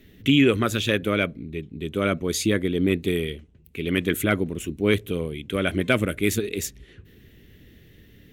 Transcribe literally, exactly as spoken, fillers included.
más allá de toda la, de, de toda la poesía que le mete, que le mete el Flaco, por supuesto, y todas las metáforas, que es, es